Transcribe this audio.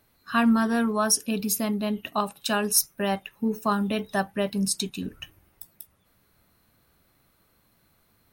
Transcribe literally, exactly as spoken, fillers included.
Her mother was a descendant of Charles Pratt, who founded the Pratt Institute.